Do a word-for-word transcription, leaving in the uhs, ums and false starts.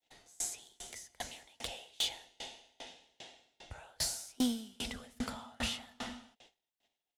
seeks communication. Proceed with caution.